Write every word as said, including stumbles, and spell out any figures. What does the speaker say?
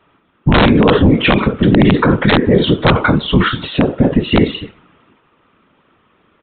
Мы должны четко определить конкретный результат к концу шестьдесят пятой сессии.